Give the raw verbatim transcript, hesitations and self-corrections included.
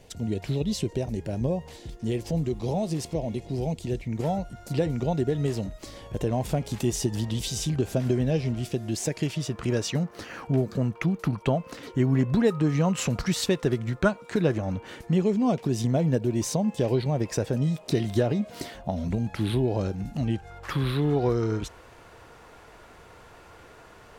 Ce qu'on lui a toujours dit, ce père n'est pas mort, et elle fonde de grands espoirs en découvrant qu'il a une, grand, qu'il a une grande et belle maison. Va-t-elle enfin quitter cette vie difficile de femme de ménage, une vie faite de sacrifices et de privations, où on compte tout, tout le temps, et où les boulettes de viande sont plus faites avec du pain que de la viande. Mais revenons à Cosima, une adolescente qui a rejoint avec sa famille Caligari, en, donc toujours, euh, on est toujours... Euh,